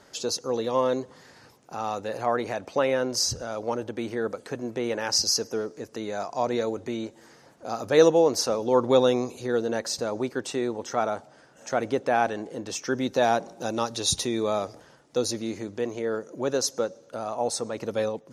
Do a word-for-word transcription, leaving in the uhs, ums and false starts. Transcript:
Just early on, uh, that already had plans, uh, wanted to be here but couldn't be, and asked us if the if the uh, audio would be uh, available. And so, Lord willing, here in the next uh, week or two, we'll try to try to get that and, and distribute that, uh, not just to uh, those of you who've been here with us, but uh, also make it available